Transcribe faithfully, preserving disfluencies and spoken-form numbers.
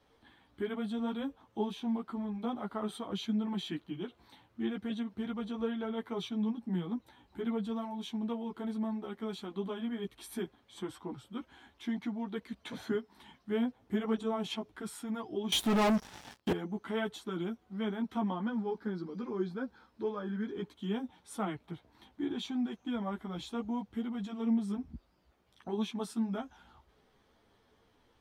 Peri bacaları oluşum bakımından akarsu aşındırma şeklidir. Bir de peri bacalarıyla alakalı şunu da unutmayalım. Peri bacaların oluşumunda volkanizmanın da arkadaşlar dolaylı bir etkisi söz konusudur. Çünkü buradaki tüfü ve peri bacaların şapkasını oluşturan e, bu kayaçları veren tamamen volkanizmadır. O yüzden dolaylı bir etkiye sahiptir. Bir de şunu da ekleyelim arkadaşlar. Bu peri bacalarımızın oluşmasında